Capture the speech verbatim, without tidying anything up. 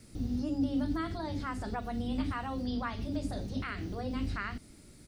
ยินดีมากๆเลยค่ะสำหรับวันนี้นะคะเรามีไวน์ขึ้นไปเสิร์ฟที่อ่างด้วยนะคะ